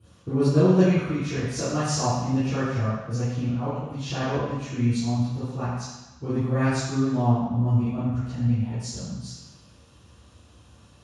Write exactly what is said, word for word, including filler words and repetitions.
There was no living creature except myself in the churchyard as I came out of the shadow of the trees onto the flat, where the grass grew long among the unpretending headstones.